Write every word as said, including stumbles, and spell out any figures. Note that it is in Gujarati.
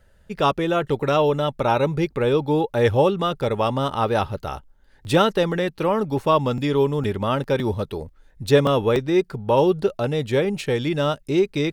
કાપેલા ટુકડાઓના પ્રારંભિક પ્રયોગો ઐહોલમાં કરવામાં આવ્યા હતા, જ્યાં તેમણે ત્રણ ગુફા મંદિરોનું નિર્માણ કર્યું હતું, જેમાં વૈદિક, બૌદ્ધ અને જૈન શૈલીના એક એક